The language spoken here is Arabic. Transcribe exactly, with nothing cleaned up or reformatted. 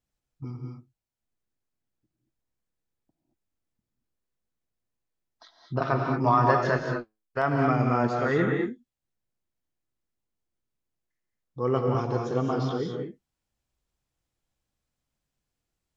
مم. دخل في معاهدات سلام مع إسرائيل. بقول لك معاهدات سلام مع إسرائيل.